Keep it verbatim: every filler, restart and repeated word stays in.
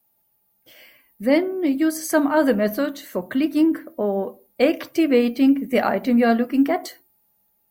Then use some other method for clicking or activating the item you are looking at.